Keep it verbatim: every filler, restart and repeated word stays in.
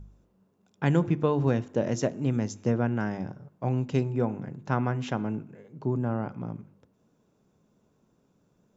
I know people who have the exact name as Devan Nair Ong Keng Yong and Tharman Shanmugaratnam